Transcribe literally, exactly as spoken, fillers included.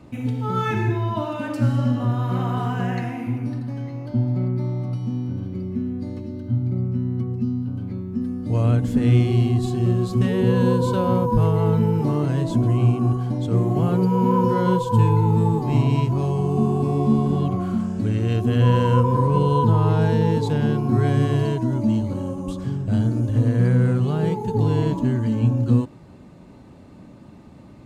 My mortal mind. What face is this upon my screen, so wondrous to behold, with emerald eyes and red ruby lips, and hair like the glittering gold?